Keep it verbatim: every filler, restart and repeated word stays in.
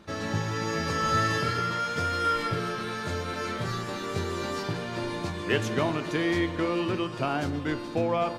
It's gonna take a little time before I